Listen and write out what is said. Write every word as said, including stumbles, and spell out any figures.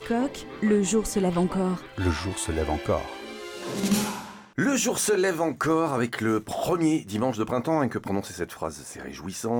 Coq, le jour se lève encore. Le jour se lève encore. Le jour se lève encore avec le premier dimanche de printemps, hein, que prononcer cette phrase, c'est réjouissant.